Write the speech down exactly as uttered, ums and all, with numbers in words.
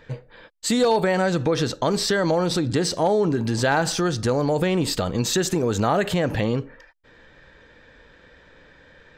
C E O of Anheuser-Busch has unceremoniously disowned the disastrous Dylan Mulvaney stunt, insisting it was not a campaign